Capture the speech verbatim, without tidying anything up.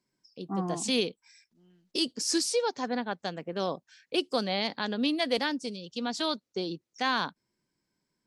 言ってたし、い寿司は食べなかったんだけど、一個ね、あのみんなでランチに行きましょうって言った